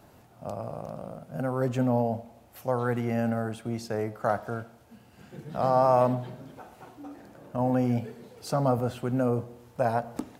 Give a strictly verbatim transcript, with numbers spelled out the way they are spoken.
uh, an original Floridian, or as we say, cracker. Um, only some of us would know that.